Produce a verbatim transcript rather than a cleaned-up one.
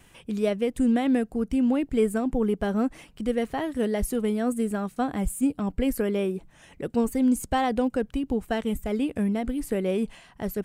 Il y avait tout de même un côté moins plaisant pour les parents qui devaient faire la surveillance des enfants assis en plein soleil. Le conseil municipal a donc opté pour faire installer un abri soleil à ce